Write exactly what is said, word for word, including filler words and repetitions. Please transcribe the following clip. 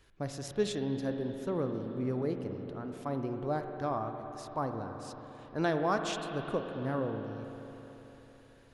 My suspicions had been thoroughly reawakened on finding Black Dog at the spyglass, and I watched the cook narrowly.